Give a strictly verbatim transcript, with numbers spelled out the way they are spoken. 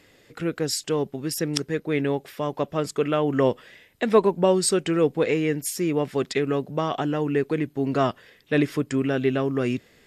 Krugersdorp ubisemngciphekweni wokufakwa phansi kolawulo emva kokuba usodolophu A N C wavotelwa ukuba alawule kweli bhunga lalifudula lilawulwa yi